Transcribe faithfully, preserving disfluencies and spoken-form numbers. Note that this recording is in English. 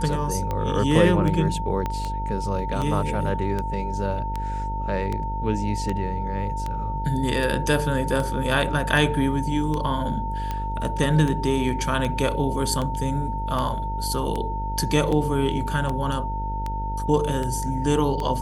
something, or, or yeah, play one of can... your sports, because like I'm yeah. not trying to do the things that I was used to doing, right? So yeah, definitely, definitely. I like I agree with you. Um, at the end of the day, you're trying to get over something. Um, so to get over it, you kind of want to put as little of